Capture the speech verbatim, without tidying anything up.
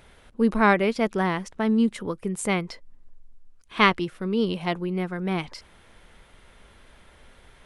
We parted at last by mutual consent. Happy for me had we never met.